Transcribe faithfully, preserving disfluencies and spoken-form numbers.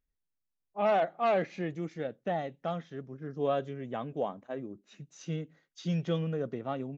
二二是就是在当时不是说就是杨广他有亲亲亲征那个北方游